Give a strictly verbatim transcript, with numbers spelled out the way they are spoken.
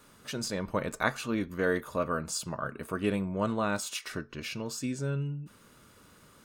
standpoint, it's actually very clever and smart. If we're getting one last traditional season,